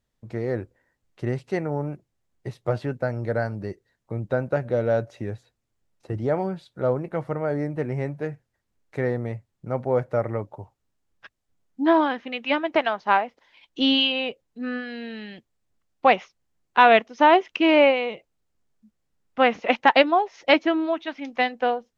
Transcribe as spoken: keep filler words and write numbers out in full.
Gael, ¿crees que en un espacio tan grande, con tantas galaxias, seríamos la única forma de vida inteligente? Créeme, no puedo estar loco. No, definitivamente no, ¿sabes? Y mm, pues, a ver, tú sabes que pues está, hemos hecho muchos intentos